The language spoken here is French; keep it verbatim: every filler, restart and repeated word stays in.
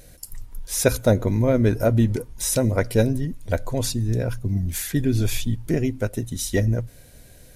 Certains comme Mohammed Habib Samrakandi la considèrent comme une philosophie péripatéticienne.